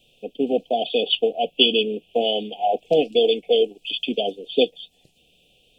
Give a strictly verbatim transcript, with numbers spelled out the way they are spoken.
approval process for updating from our current building code, which is two thousand six,